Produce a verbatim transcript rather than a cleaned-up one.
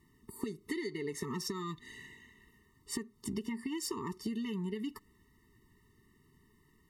skiter i det liksom. Alltså, så att det kanske är så att ju längre vi